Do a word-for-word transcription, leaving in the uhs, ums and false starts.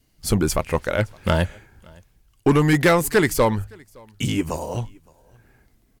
som blir svartrockare. Nej. Och de är ju ganska liksom evil.